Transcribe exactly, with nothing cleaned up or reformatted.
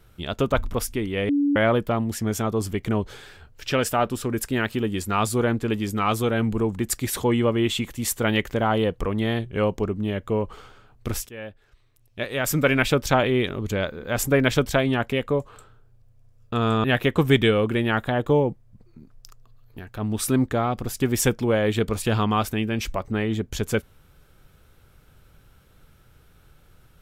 A to tak prostě je realita, musíme se na to zvyknout. V čele státu jsou vždycky nějaký lidi s názorem, ty lidi s názorem budou vždycky schojívavější k té straně, která je pro ně, jo, podobně jako prostě, já, já jsem tady našel třeba i, dobře, já jsem tady našel třeba i nějaký jako, uh, nějaký jako video, kde nějaká jako, nějaká muslimka prostě vysvětluje, že prostě Hamas není ten špatnej, že přece